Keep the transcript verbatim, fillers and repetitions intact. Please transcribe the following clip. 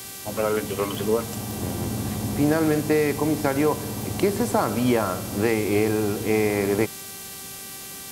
Vamos a hablar del ese lugar. Finalmente, comisario, ¿qué se sabía de él? Eh, de